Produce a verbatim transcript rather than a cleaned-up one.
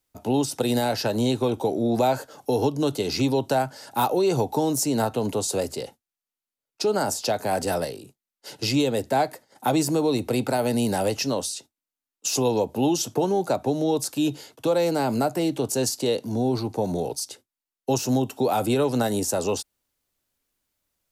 Plus prináša niekoľko úvah o hodnote života a o jeho konci na tomto svete. Čo nás čaká ďalej? Žijeme tak, aby sme boli pripravení na večnosť. Slovo plus ponúka pomôcky, ktoré nám na tejto ceste môžu pomôcť. O smútku a vyrovnaní sa so